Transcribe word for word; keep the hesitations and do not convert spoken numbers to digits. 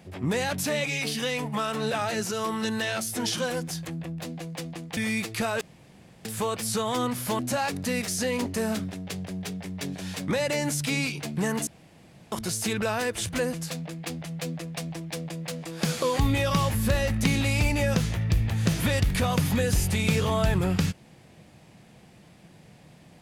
Mehrtägig ringt man leise um den ersten Schritt. Die Kalt vor Zorn, vor Taktik sinkt er. Medinsky nennt's, doch das Ziel bleibt Split. Um ihr rauf fällt die Linie, Wittkopf misst die Räume.